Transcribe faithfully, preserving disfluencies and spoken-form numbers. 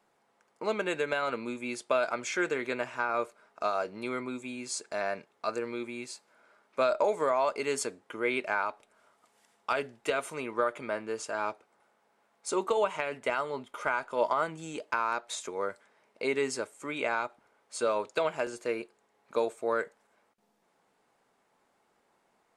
limited amount of movies, but I'm sure they're gonna have uh, newer movies and other movies. But overall, it is a great app. I definitely recommend this app. So go ahead, download Crackle on the App Store. It is a free app, so don't hesitate. Go for it.